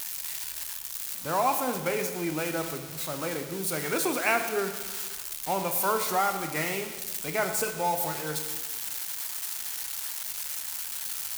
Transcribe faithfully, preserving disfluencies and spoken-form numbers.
Their offense basically laid up a, laid a goose egg. And this was after, on the first drive of the game, they got a tip ball for an interception.